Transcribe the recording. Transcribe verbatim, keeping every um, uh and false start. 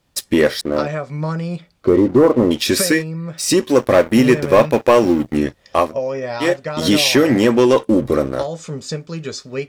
Спешно. Коридорные часы сипло пробили два пополудни, а в доме еще не было убрано.